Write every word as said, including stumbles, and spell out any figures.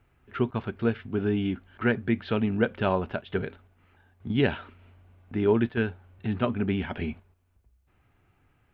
truck off a cliff with a great big sodding reptile attached to it. Yeah, the auditor is not going to be happy.